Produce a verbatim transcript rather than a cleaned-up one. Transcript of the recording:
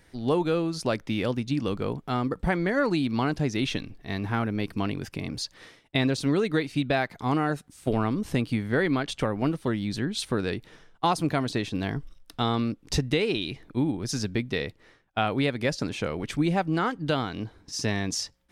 logos like the L D G logo, um, but primarily monetization and how to make money with games. And there's some really great feedback on our forum. Thank you very much to our wonderful users for the awesome conversation there. Um, today, ooh, this is a big day. Uh, we have a guest on the show, which we have not done since